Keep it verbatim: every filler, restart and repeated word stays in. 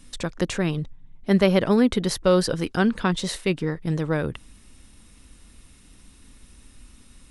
struck the train, and they had only to dispose of the unconscious figure in the road.